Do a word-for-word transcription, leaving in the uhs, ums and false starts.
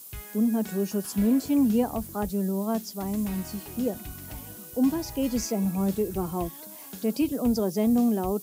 Bund Naturschutz München hier auf Radio LoRa zweiundneunzig Komma vier. Um was geht es denn heute überhaupt? Der Titel unserer Sendung lautet